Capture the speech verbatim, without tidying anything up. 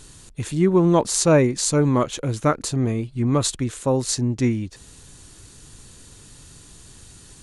If you will not say so much as that to me, you must be false indeed.